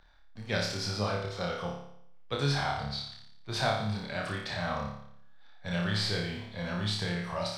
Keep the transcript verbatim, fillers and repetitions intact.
Yes, this is a hypothetical, but this happens. This happens in every town, in every city, in every state across